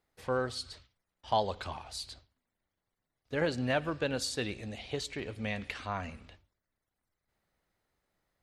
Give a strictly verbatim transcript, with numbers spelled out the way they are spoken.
first Holocaust. There has never been a city in the history of mankind